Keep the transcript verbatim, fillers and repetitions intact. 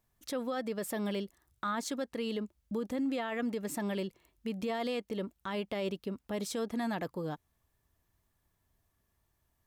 ചൊവ്വാ ദിവസങ്ങളിൽ ആശുപത്രിയിലും ബുധൻ വ്യാഴം ദിവസങ്ങളിൽ വിദ്യാലയത്തിലും ആയിട്ടായിരിക്കും പരിശോധന നടക്കുക